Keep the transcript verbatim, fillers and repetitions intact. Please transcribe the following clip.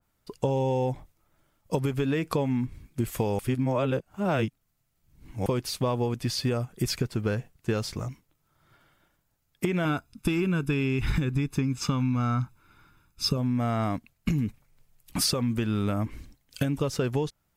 og, og vi vil ikke om vi får film og alle, hej, og får et svar, hvor de siger, I skal tilbage til deres land. En af, det er en af de, de ting, som, uh, som, uh, som vil uh, ændre sig i vores